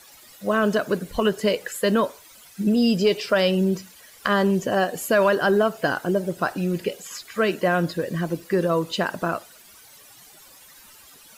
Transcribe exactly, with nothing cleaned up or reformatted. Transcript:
wound up with the politics. They're not media trained. And uh, so I, I love that. I love the fact you would get straight down to it and have a good old chat about